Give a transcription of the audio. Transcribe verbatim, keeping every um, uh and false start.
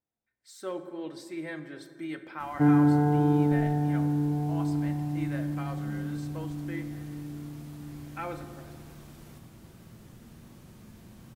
So cool to see him just be a powerhouse, be that, you know, awesome entity that Bowser is supposed to be. I was impressed.